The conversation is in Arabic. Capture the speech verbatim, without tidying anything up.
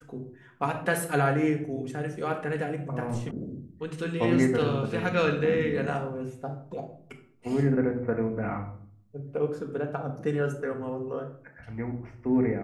وقعدت اسال عليك ومش عارف ايه، وقعدت انادي عليك من تحت اه. الشباك، وانت تقول لي ايه يا ومين اللي اسطى، رد في عليه؟ حاجه ولا ايه؟ يا لهوي يا اسطى. ومين اللي رد عليه ده يا عم؟ انت اقسم بالله تعبتني يا اسطى يومها والله. كان يوم اسطوري.